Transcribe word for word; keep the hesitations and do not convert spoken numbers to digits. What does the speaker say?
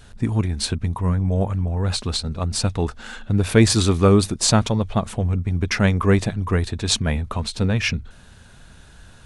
The audience had been growing more and more restless and unsettled, and the faces of those that sat on the platform had been betraying greater and greater dismay and consternation.